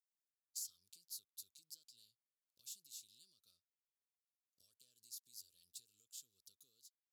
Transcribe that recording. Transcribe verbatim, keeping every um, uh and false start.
सामकें चकचकीत जातलें अशें दिशिल्लें म्हाका. ओट्यार दिसपी झऱ्यांचेर लक्ष वतकच